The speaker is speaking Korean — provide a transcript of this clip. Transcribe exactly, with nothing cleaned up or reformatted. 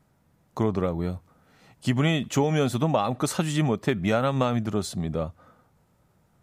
그러더라고요. 기분이 좋으면서도 마음껏 사주지 못해 미안한 마음이 들었습니다.